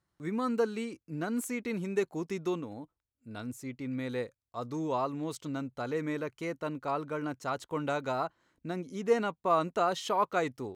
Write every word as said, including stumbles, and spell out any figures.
ವಿಮಾನ್ದಲ್ಲಿ ನನ್ ಸೀಟಿನ್ ಹಿಂದೆ ಕೂತಿದ್ದೋನು ನನ್ ಸೀಟಿನ್ ಮೇಲೆ, ಅದೂ ಆಲ್ಮೋಸ್ಟ್ ನನ್ ತಲೆ ಮೇಲಕ್ಕೇ ತನ್ ಕಾಲ್ಗಳ್ನ ಚಾಚ್ಕೊಂಡಾಗ ನಂಗ್ ಇದೇನಪ್ಪಾ ಅಂತ ಷಾಕ್ ಆಯ್ತು.